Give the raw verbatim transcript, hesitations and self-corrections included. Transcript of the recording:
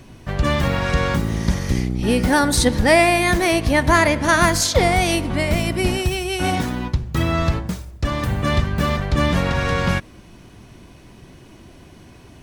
He comes to play and make your body parts shake, baby.